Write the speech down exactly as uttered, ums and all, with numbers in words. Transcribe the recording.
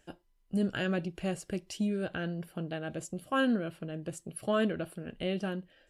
Nimm einmal die Perspektive an von deiner besten Freundin oder von deinem besten Freund oder von deinen Eltern.